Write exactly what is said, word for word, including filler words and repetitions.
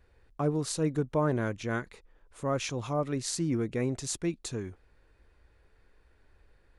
I will say goodbye now, Jack, for I shall hardly see you again to speak to.